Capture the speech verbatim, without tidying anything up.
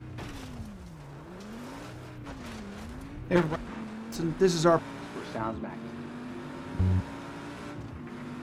Hey everybody, this is our Sounds Max.